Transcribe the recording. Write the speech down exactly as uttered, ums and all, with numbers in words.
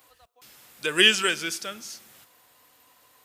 There is resistance.